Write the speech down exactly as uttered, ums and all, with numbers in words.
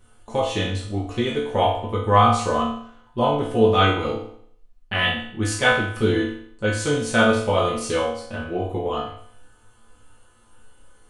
Cautions will clear the crop of a grass run long before they will, and with scattered food, they soon satisfy themselves and walk away.